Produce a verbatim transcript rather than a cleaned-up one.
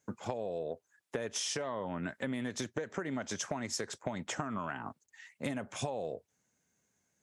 poll that's shown, I mean, it's pretty much a twenty-six point turnaround in a poll.